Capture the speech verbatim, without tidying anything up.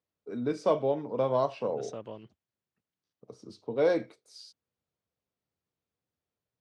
Lissabon oder Warschau? Lissabon. Das ist korrekt.